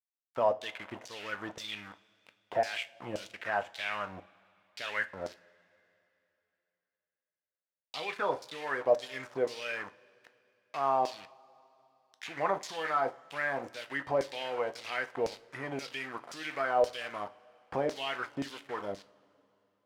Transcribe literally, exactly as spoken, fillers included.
thought they could control everything and cash, you know, the cash cow, and got away from it. I will tell a story about the N C double A. Um, one of Troy and I's friends that we played ball with in high school, he ended up being recruited by Alabama, played wide receiver for them.